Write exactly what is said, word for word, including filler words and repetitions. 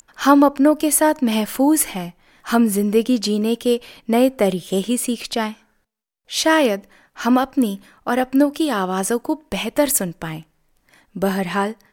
हम अपनों के साथ महफूज हैं, हम जिंदगी जीने के नए तरीके ही सीख जाएं। शायद हम अपनी और अपनों की आवाज़ों को बेहतर सुन पाएं। बहरहाल